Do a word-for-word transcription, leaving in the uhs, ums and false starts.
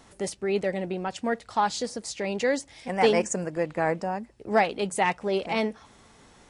This breed, they're going to be much more cautious of strangers. And that they, makes them the good guard dog? Right, exactly. Okay. And